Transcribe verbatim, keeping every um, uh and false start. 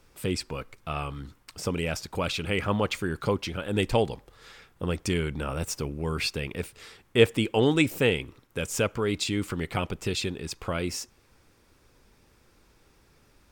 Facebook. Um, somebody asked a question, hey, how much for your coaching? And they told them. I'm like, dude, no, that's the worst thing. If if the only thing that separates you from your competition is price,